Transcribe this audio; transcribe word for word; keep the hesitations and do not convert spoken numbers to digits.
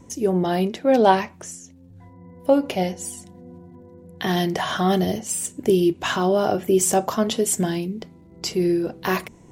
your mind to relax, focus, and harness the power of the subconscious mind to act